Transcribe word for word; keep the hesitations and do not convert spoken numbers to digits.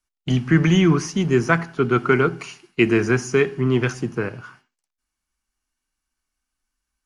Il publie aussi des actes de colloques et des essais universitaires.